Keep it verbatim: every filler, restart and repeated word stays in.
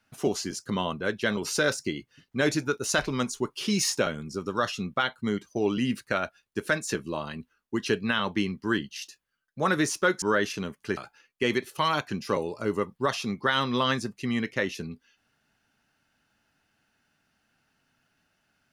Forces commander, General Syrskyi, noted that the settlements were keystones of the Russian Bakhmut-Horlivka defensive line, which had now been breached. One of his spokesperson of Klitschko gave it fire control over Russian ground lines of communication